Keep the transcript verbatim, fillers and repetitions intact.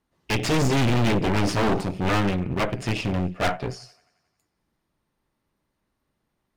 It is usually the result of learning, repetition and practice.